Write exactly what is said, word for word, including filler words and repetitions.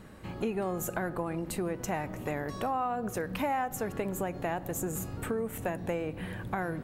Eagles are going to attack their dogs or cats or things like that. This is proof that they are